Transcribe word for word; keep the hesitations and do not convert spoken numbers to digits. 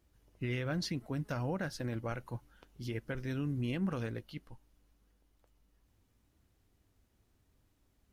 Llevan cincuenta horas en el barco y he perdido un miembro del equipo.